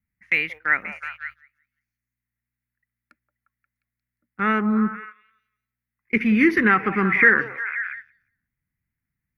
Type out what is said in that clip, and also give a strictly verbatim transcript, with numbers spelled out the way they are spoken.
phase growth? Um, if you use enough of them, sure.